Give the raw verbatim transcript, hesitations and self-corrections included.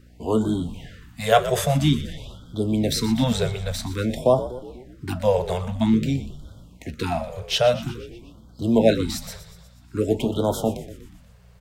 relis et approfondis de mille neuf cent douze à mille neuf cent vingt-trois, d'abord dans l'Ubangui, plus tard au Tchad, l'immoraliste, le retour de l'enfant